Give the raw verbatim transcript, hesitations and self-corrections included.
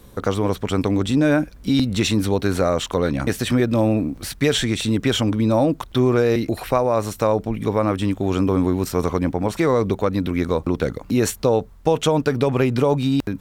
za każdą rozpoczętą godzinę i dziesięć złotych za szkolenia. Jesteśmy jedną z pierwszych, jeśli nie pierwszą gminą, której uchwała została opublikowana w Dzienniku Urzędowym Województwa Zachodniopomorskiego, a dokładnie drugiego lutego. Jest to początek dobrej drogi.